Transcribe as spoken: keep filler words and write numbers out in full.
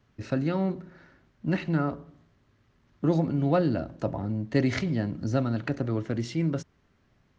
فاليوم نحن رغم أنه ولا طبعا تاريخيا زمن الكتبة والفارسيين، بس